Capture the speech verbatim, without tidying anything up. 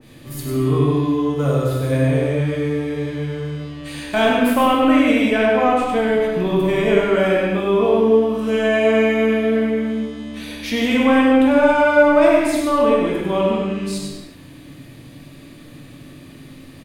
through the fair, and fondly I watched her move here and move there. She went her way slowly with one